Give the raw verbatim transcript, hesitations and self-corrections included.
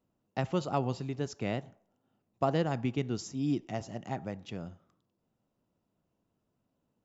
At first I was a little scared, but then I began to see it as an adventure.